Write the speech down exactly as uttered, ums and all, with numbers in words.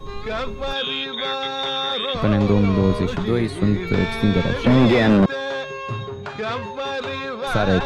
Până în două mii douăzeci și doi sunt extinderea și Indian. Sare